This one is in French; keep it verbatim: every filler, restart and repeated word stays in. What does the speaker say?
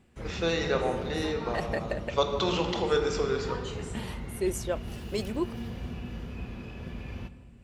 Le fait, il est rempli, bah, tu vas toujours trouver des solutions. C'est sûr. Mais du coup,